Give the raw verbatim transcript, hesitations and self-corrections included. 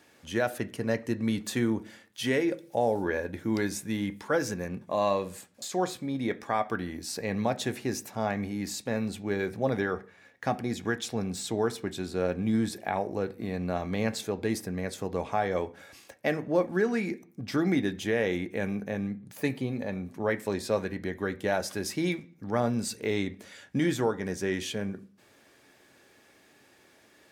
Jeff had connected me to Jay Allred, who is the president of Source Media Properties, and much of his time he spends with one of their companies, Richland Source, which is a news outlet in uh, Mansfield, based in Mansfield, Ohio. And what really drew me to Jay, and, and thinking, and rightfully so, that he'd be a great guest, is he runs a news organization